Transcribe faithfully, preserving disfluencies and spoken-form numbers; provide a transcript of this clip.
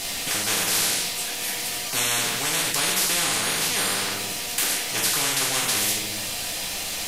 When it bites down right here, it's going to want to